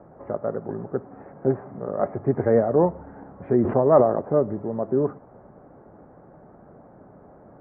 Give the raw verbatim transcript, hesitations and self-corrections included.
ჩატარებული, მოკლედ ეს ასეთი დღეა, რომ შეიცვალა რაღაცა დიპლომატიურ